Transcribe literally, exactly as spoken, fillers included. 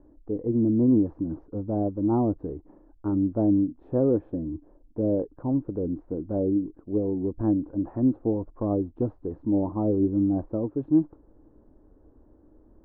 the ignominiousness of their venality, and then cherishing the confidence that they will repent and henceforth prize justice more highly than their selfishness.